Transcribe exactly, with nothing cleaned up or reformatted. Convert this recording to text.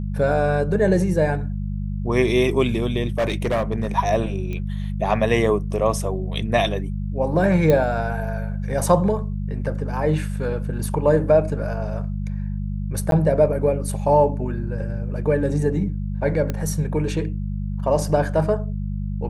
فالدنيا لذيذه يعني. وايه، قول لي قول لي ايه الفرق كده ما بين الحياة العملية والدراسة والنقلة دي؟ والله هي هي صدمه. انت بتبقى عايش في, في السكول لايف بقى، بتبقى مستمتع بقى باجواء الصحاب وال- والاجواء اللذيذه دي. فجاه بتحس ان كل شيء خلاص بقى اختفى،